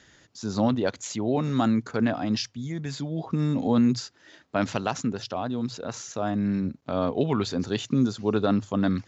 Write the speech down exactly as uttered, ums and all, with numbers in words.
Saison die Aktion, man könne ein Spiel besuchen und beim Verlassen des Stadions erst seinen äh, Obolus entrichten. Das wurde dann von einem